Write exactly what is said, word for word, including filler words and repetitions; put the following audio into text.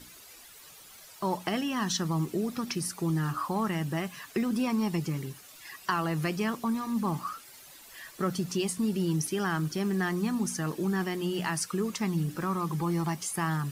O Eliášovom útočisku na Chórebe ľudia nevedeli, ale vedel o ňom Boh. Proti tiesnivým silám temna nemusel unavený a skľúčený prorok bojovať sám.